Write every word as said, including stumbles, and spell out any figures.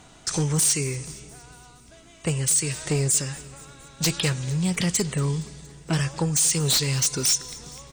com você. Tenha certeza de que a minha gratidão para com seus gestos